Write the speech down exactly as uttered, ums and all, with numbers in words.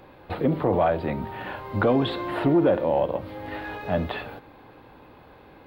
Improvising goes through that order, and